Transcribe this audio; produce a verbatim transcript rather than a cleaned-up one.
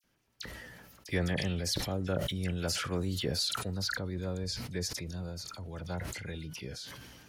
Tiene en la espalda y en las rodillas unas cavidades destinadas a guardar reliquias.